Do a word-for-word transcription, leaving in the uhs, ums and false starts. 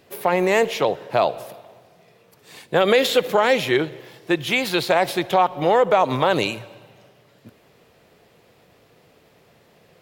financial health. Now, it may surprise you that Jesus actually talked more about money